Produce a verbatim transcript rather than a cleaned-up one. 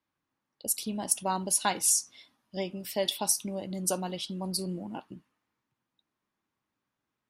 Das Klima ist warm bis heiß, Regen fällt fast nur in den sommerlichen Monsunmonaten.